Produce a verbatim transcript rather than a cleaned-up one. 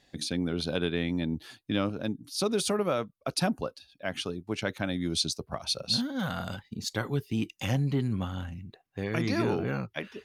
mixing, there's editing, and, you know, and so there's sort of a, a template, actually, which I kind of use as the process. Ah, you start with the end in mind. There I you do. go. Yeah. I do.